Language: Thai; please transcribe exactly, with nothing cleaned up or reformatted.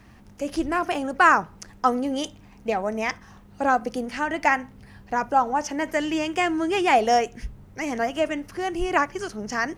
แกคิดมากไปเองหรือเปล่าเอาอย่างนี้เดี๋ยววันนี้เราไปกินข้าวด้วยกันรับรองว่าฉันจะเลี้ยงแกมื้อใหญ่ๆเลยในฐานะที่แกเป็นเพื่อนที่รักที่สุดของฉัน